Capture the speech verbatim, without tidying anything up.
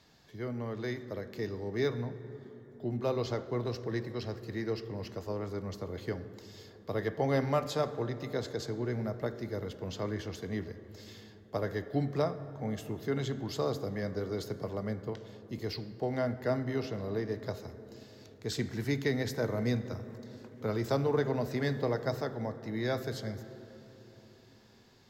No es ley para que el Gobierno cumpla los acuerdos políticos adquiridos con los cazadores de nuestra región, para que ponga en marcha políticas que aseguren una práctica responsable y sostenible, para que cumpla con instrucciones impulsadas también desde este Parlamento y que supongan cambios en la ley de caza, que simplifiquen esta herramienta, realizando un reconocimiento a la caza como actividad esencial